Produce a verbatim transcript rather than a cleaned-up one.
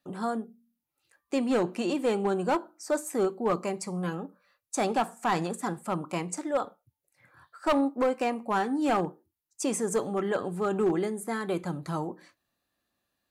hơn. Tìm hiểu kỹ về nguồn gốc, xuất xứ của kem chống nắng, tránh gặp phải những sản phẩm kém chất lượng. Không bôi kem quá nhiều, chỉ sử dụng một lượng vừa đủ lên da để thẩm thấu,